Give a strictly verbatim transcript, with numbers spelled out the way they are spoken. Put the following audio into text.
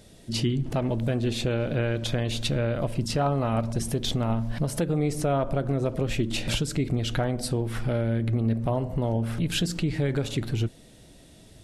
Tam odbędzie się część oficjalna, artystyczna. No z tego miejsca pragnę zaprosić wszystkich mieszkańców gminy Pątnów i wszystkich gości, którzy